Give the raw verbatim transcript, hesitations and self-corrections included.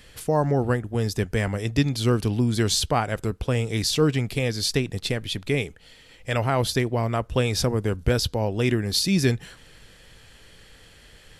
far more ranked wins than Bama and didn't deserve to lose their spot after playing a surging Kansas State in a championship game. And Ohio State, while not playing some of their best ball later in the season,